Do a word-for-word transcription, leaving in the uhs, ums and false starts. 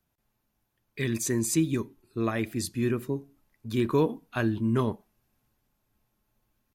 El sencillo "Life is Beautiful" llegó al No.